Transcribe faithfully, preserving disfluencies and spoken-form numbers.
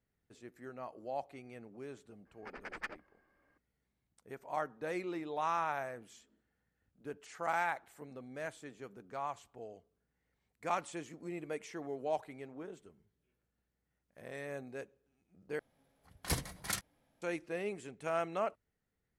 if you're not walking in wisdom toward those people. If our daily lives detract from the message of the gospel, God says we need to make sure we're walking in wisdom. And that there say things in time not